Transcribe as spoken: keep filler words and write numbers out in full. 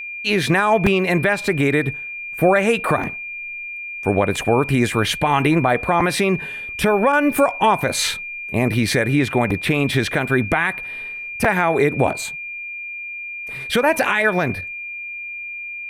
is now being investigated for a hate crime. For what it's worth, he is responding by promising to run for office. And he said he is going to change his country back to how it was. So that's Ireland.